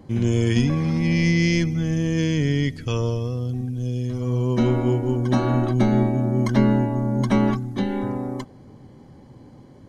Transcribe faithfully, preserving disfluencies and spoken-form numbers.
내임에 갔네요.